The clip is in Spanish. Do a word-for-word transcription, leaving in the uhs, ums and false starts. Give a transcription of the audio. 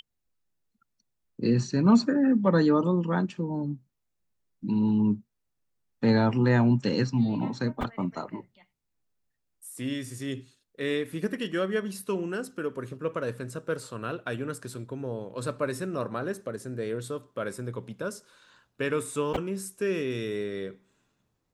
Este, no sé, para llevarlo al rancho, mm, pegarle a un tesmo, no sé, para espantarlo. Sí, sí, sí. Eh, fíjate que yo había visto unas, pero por ejemplo para defensa personal hay unas que son como, o sea, parecen normales, parecen de Airsoft, parecen de copitas, pero son este,